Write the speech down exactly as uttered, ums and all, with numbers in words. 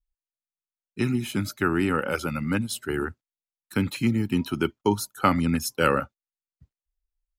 Ilyushin's career as an administrator continued into the post-communist era.